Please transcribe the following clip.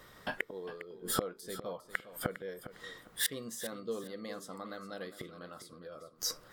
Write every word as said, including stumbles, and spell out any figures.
och förutsägbart. För det finns ändå gemensamma nämnare i filmerna som gör att